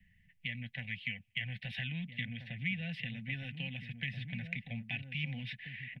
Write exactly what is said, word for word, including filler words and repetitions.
y a nuestra región, y a nuestra salud, y a nuestras vidas, y a las vidas de todas las especies con las que compartimos